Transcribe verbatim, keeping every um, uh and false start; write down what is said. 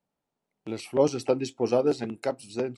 Les flors estan disposades en capes denses.